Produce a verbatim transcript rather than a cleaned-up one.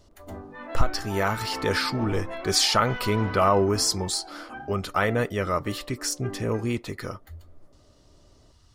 Patriarch der Schule des Shanqing-Daoismus und einer ihrer wichtigsten Theoretiker.